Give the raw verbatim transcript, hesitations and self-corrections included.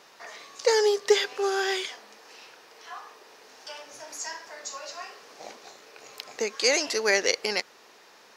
Don't eat that, boy. They're getting to where they're in it.